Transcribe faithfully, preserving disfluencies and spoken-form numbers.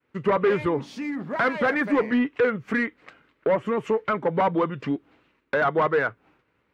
tutu abenso empani so bi emfiri osoro so enkobo abo abitu e abo abeya